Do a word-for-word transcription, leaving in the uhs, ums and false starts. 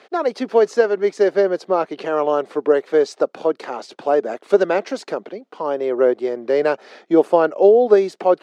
ninety-two point seven Mix F M, it's Mark and Caroline for breakfast, the podcast playback for the Mattress Company, Pioneer Road, Yandina. You'll find all these podcasts